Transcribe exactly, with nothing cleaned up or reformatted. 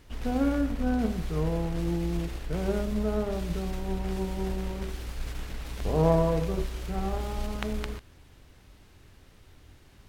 Fernando, Fernando, for the sky.